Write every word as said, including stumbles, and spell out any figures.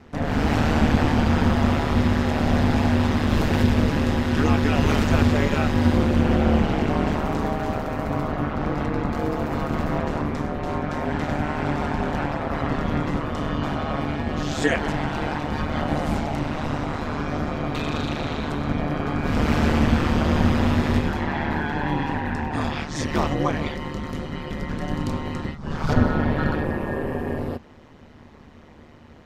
You're not gonna lose that data. Shit. She got away.